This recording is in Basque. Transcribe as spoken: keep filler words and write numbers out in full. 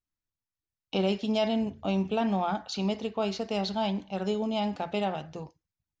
Eraikinaren oinplanoa simetrikoa izateaz gain, erdigunean kapera bat du.